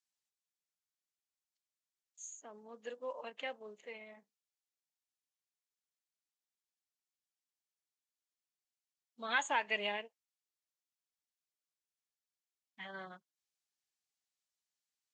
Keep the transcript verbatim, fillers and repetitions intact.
समुद्र को और क्या बोलते हैं? महासागर यार। हाँ।